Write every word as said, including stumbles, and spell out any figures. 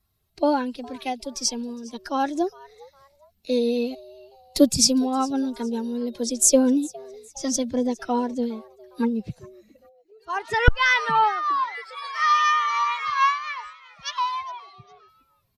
Un po' anche perché tutti siamo d'accordo e tutti si muovono, cambiamo le posizioni, siamo sempre d'accordo, è magnifico. Forza Lugano!